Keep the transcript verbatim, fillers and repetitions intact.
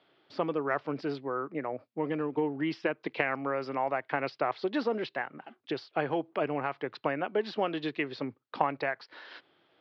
Some of the references were, you know, we're going to go reset the cameras and all that kind of stuff. So just understand that. Just, I hope I don't have to explain that, but I just wanted to just give you some context.